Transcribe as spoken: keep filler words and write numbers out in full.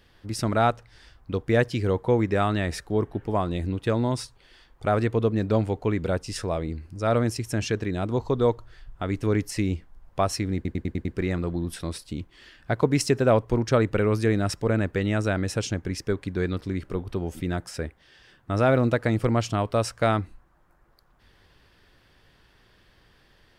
By som rád do piatich rokov, ideálne aj skôr, kupoval nehnuteľnosť, pravdepodobne dom v okolí Bratislavy. Zároveň si chcem šetriť na dôchodok a vytvoriť si pasívny príjem do budúcnosti. Ako by ste teda odporúčali prerozdeliť nasporené peniaze a mesačné príspevky do jednotlivých produktov vo Finaxe? Na záver len taká informačná otázka.